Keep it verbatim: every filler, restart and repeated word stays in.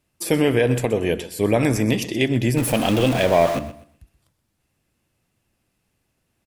Kurzfilme werden toleriert, solange sie nicht eben diesen von anderen erwarten.